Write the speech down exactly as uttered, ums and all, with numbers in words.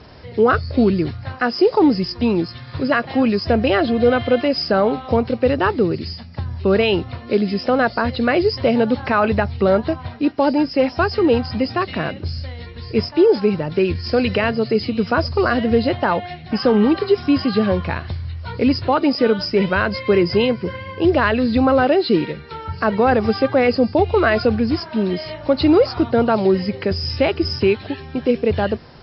Um acúlio. Assim como os espinhos, os acúlios também ajudam na proteção contra predadores. Porém, eles estão na parte mais externa do caule da planta e podem ser facilmente destacados. Espinhos verdadeiros são ligados ao tecido vascular do vegetal e são muito difíceis de arrancar. Eles podem ser observados, por exemplo, em galhos de uma laranjeira. Agora você conhece um pouco mais sobre os espinhos. Continue escutando a música Segue Seco, interpretada por